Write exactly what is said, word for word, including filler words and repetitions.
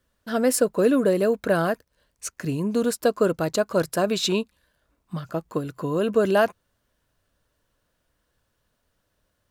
हांवें सकयल उडयले उपरांत स्क्रीन दुरुस्त करपाच्या खर्चाविशीं म्हाका कलकल भरला.